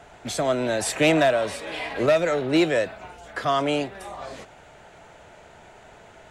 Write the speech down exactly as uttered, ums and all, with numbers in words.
Someone uh, screamed at us, "Love it or leave it, commie."